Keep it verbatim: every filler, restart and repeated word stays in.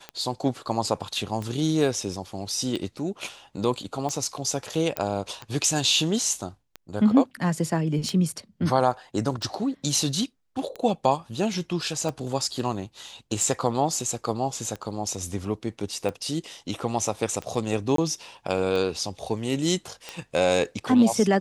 Son couple commence à partir en vrille, ses enfants aussi et tout. Donc, il commence à se consacrer, euh, vu que c'est un chimiste, Mhm. d'accord? Ah, c'est ça, il est chimiste. Mm. Voilà. Et donc, du coup, il se dit, pourquoi pas? Viens, je touche à ça pour voir ce qu'il en est. Et ça commence, et ça commence, et ça commence à se développer petit à petit. Il commence à faire sa première dose, euh, son premier litre. Euh, il Ah, mais c'est de commence. la,